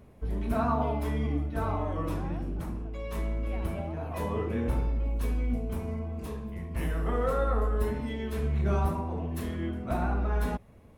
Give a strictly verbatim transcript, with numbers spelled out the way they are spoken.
You call me darling, darling. You never even call me by my